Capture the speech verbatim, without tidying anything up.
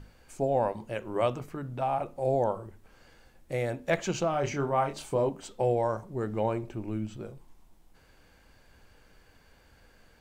forum at rutherford dot org and exercise your rights, folks, or we're going to lose them.